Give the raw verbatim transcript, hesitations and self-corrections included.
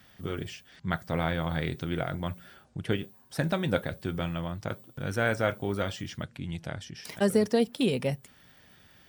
ből is megtalálja a helyét a világban. Úgyhogy szerintem mind a kettő benne van. Tehát ez elzárkózás is, meg kinyitás is. Azért ő egy kiégett